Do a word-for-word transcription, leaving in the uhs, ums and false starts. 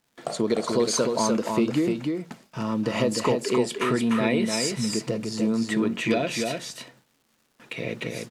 So we'll get a close-up close on the figure. The, figure. Um, the head sculpt, um, the head sculpt is pretty is nice. nice. Let me get that zoom to adjust. adjust. Okay, okay.